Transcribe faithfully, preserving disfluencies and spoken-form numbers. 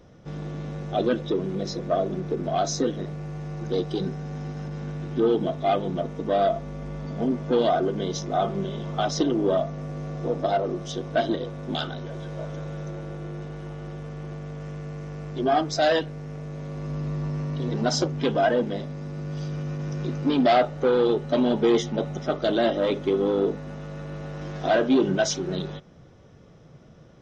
अगरचे उनमें से बाज़ उनके मुआसिर हैं, लेकिन जो मकाम मर्तबा उनको आलम इस्लाम में हासिल हुआ वो बहरहाल उससे पहले माना जा चुका था। इमाम साहब के नस्ब के बारे में इतनी बात तो कमो बेश मुत्तफक अलैह है कि वो अरबी नस्ल नहीं है।